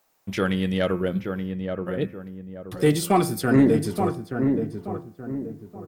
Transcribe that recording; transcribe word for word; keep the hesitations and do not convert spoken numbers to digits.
Journey in the Outer Rim. Journey in the Outer Rim. Journey in the Outer Rim. They just want us to turn it. They just want us to turn it. They just want us to turn it. They just want us to turn it.